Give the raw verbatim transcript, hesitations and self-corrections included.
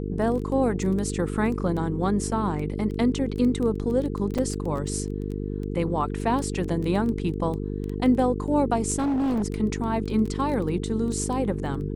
Belcour drew Mister Franklin on one side and entered into a political discourse. They walked faster than the young people, and Belcour by some means contrived entirely to lose sight of them.